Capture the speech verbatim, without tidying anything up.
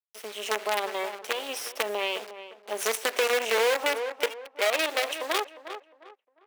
de jogar, né? Tem isso também. Às vezes tu tem um jogo, tem ideia, né? Tipo, não,